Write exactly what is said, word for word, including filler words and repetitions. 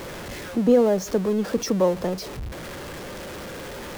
белая с тобой не хочу болтать